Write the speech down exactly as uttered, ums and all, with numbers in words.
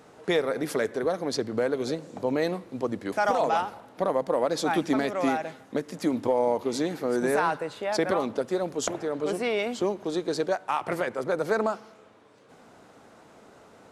per riflettere. Guarda come sei più bella così, un po' meno, un po' di più. Prova, roba? prova, prova. Adesso Vai, tu ti metti, mettiti un po' così, fa vedere. Scusateci, eh, Sei però... pronta? Tira un po' su, tira un po' così? su. Su, così che sei... Ah, perfetto, aspetta, ferma.